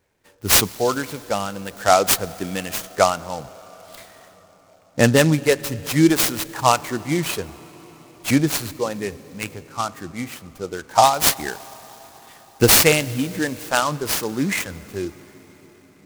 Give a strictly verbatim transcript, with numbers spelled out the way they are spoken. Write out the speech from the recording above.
The supporters have gone and the crowds have diminished, gone home. And then we get to Judas's contribution. Judas is going to make a contribution to their cause here. The Sanhedrin found a solution to